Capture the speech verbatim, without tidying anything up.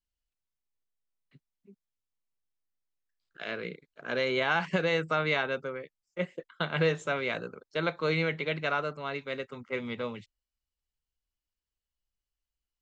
अरे अरे यार, अरे सब याद है तुम्हें। अरे सब याद है तुम्हें, चलो कोई नहीं, मैं टिकट करा दो तुम्हारी, पहले तुम फिर मिलो मुझे।